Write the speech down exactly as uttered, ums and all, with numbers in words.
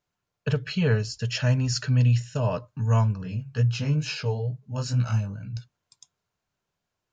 It appears the Chinese committee thought, wrongly, that James Shoal was an island.